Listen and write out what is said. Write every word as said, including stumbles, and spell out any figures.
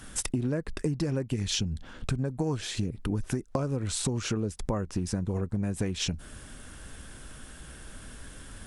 elect a delegation to negotiate with the other socialist parties and organizations.